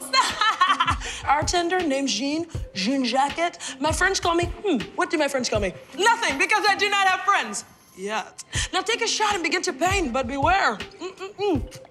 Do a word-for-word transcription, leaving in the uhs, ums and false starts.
Bartender named Jean, Jean Jacket. My friends call me, hmm, what do my friends call me? Nothing, because I do not have friends. Yet. Now take a shot and begin to paint, but beware. Mm-mm-mm.